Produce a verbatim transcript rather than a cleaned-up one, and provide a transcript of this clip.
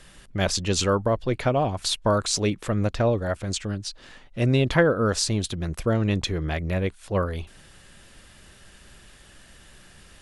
Messages are abruptly cut off, sparks leap from the telegraph instruments, and the entire Earth seems to have been thrown into a magnetic flurry.